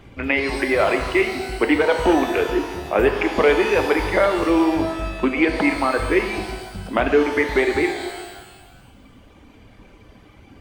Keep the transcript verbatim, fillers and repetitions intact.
நிர்ணயுடைய அறிக்கை வெளிவரப்போகின்றது. அதற்கு பிறகு அமெரிக்கா ஒரு புதிய தீர்மானத்தை மனித உரிமை பேரவையில்